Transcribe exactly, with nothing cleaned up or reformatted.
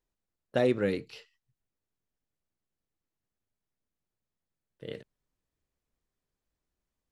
Tie break. Pero